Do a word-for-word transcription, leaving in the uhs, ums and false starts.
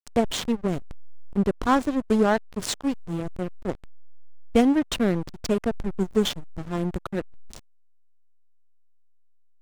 Up she went, and deposited the ark discreetly at their foot, then returned to take up her position behind the curtains.